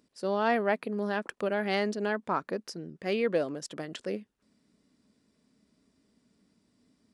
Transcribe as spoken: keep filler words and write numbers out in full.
So I reckon we'll have to put our hands in our pockets and pay your bill, Mister Benchley.